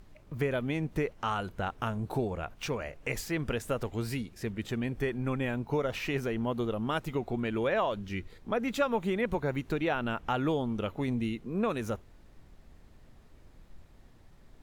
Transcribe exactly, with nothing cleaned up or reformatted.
veramente alta ancora, cioè è sempre stato così, semplicemente non è ancora scesa in modo drammatico come lo è oggi, ma diciamo che in epoca vittoriana a Londra, quindi non esattamente